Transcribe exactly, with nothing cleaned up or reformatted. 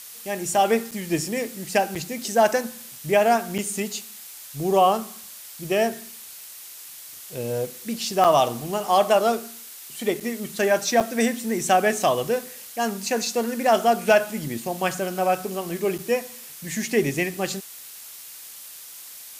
Yani isabet yüzdesini yükseltmişti ki zaten bir ara Misic, Burak'ın bir de e, bir kişi daha vardı. Bunlar arda arda sürekli üç sayı atışı yaptı ve hepsinde isabet sağladı. Yani dış atışlarını biraz daha düzeltti gibi. Son maçlarına baktığımız zaman Euroleague'de düşüşteydi. Zenit maçın